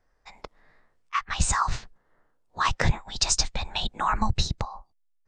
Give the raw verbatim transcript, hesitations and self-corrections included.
and at myself. Why couldn't we just have been made normal people?